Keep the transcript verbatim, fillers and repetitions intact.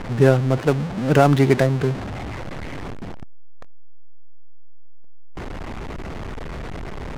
अयोध्या मतलब राम जी के टाइम पे।